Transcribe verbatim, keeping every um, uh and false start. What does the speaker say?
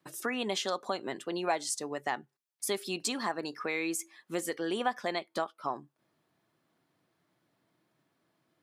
a free initial appointment when you register with them. So if you do have any queries, visit leva clinic dot com.